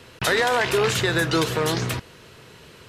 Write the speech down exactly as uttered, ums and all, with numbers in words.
Are y'all like those shit they do for them?